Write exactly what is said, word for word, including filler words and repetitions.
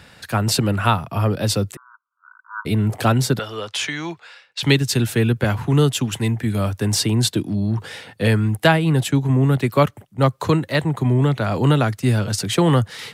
grænse, man har. Og, altså, en grænse, der hedder tyve smittetilfælde per hundrede tusind indbyggere den seneste uge. Øhm, der er enogtyve kommuner. Det er godt nok kun atten kommuner, der er underlagt de her restriktioner.